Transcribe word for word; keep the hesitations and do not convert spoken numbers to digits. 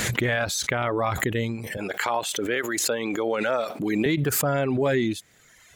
gas skyrocketing and the cost of everything going up, we need to find ways